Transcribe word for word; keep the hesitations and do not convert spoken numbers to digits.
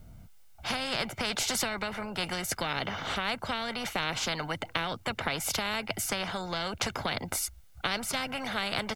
Hey, it's Paige DeSorbo from Giggly Squad. High quality fashion without the price tag. Say hello to Quince. I'm snagging high-end